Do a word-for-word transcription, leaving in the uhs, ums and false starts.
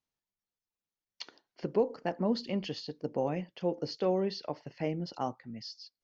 The book that most interested the boy told the stories of the famous alchemists.